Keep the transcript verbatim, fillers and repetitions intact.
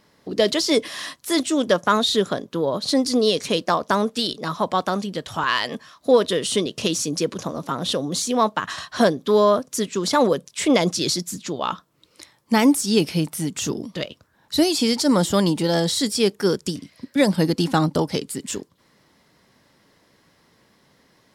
的，就是自助的方式很多，甚至你也可以到当地然后报当地的团，或者是你可以衔接不同的方式。我们希望把很多自助，像我去南极也是自助啊，南极也可以自助，对，所以其实这么说，你觉得世界各地任何一个地方都可以自助？